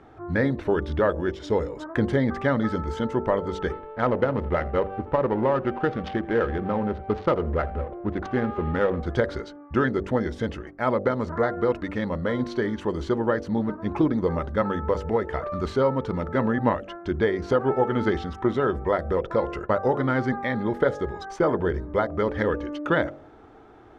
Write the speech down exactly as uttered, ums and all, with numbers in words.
Named for its dark, rich soils, contains counties in the central part of the state. Alabama's Black Belt is part of a larger crescent-shaped area known as the Southern Black Belt, which extends from Maryland to Texas. During the twentieth century, Alabama's Black Belt became a main stage for the civil rights movement, including the Montgomery bus boycott and the Selma to Montgomery March. Today, several organizations preserve Black Belt culture by organizing annual festivals celebrating Black Belt heritage. Crap.